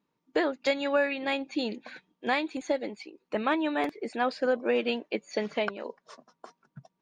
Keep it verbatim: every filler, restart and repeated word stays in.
Built January nineteenth, nineteen seventy, the monument is now celebrating its centennial.